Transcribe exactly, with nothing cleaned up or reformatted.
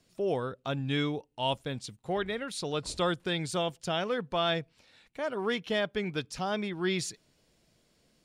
for a new offensive coordinator. So let's start things off, Tyler, by kind of recapping the Tommy Rees